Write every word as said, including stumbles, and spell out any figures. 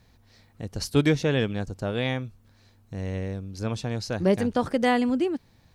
את הסטודיו שלי לבניית אתרים, זה מה שאני עושה. בעצם תוך כדי הלימודים?